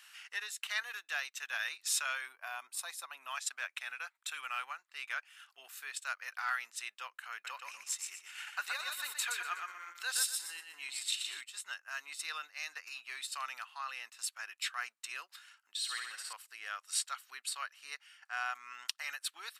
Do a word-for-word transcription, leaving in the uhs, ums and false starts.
It is Canada Day today, so um, say something nice about Canada, two one oh one, there you go, or first up at r n z dot co dot n z. Uh, the, uh, the other thing too, um, um, this news is huge, isn't it? Uh, New Zealand and the E U signing a highly anticipated trade deal. I'm just reading this off the uh, the Stuff website here, um, and it's worth